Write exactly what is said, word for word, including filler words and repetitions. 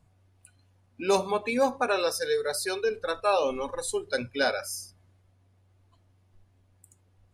Los motivos para la celebración del tratado no resultan claras.